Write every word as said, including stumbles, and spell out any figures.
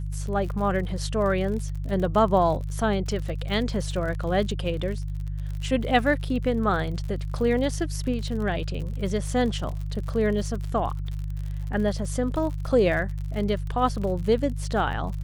artists like modern historians, and above all, scientific and historical educators, should ever keep in mind that clearness of speech and writing is essential to clearness of thought, and that a simple, clear, and if possible vivid style